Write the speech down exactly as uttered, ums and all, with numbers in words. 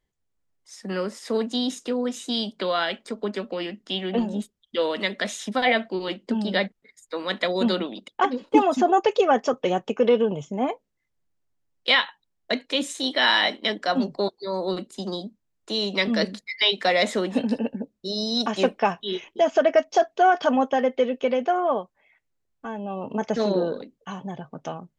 その、掃除してほしいとはちょこちょこ言っているんでうん。すけど、なんかしばらくうん。時が経つとまたうん。戻るみたあ、いな。でもその時はちょっとやってくれるんですね。いや、私がなんか向うん。こうのお家に行って、なんか汚うん。いから掃除機いいっあ、てそっか。言って、じゃあそれがちょっとは保たれてるけれど、あの、またすぐ、そう、あ、なるほど。